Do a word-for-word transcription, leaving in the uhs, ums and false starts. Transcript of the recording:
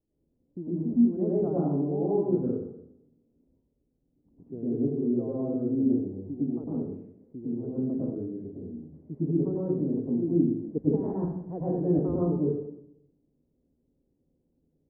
He will keep you in exile longer. Iniquity is already in. He will punish. He will uncover your sins. You see, the punishment is complete. The task has been accomplished.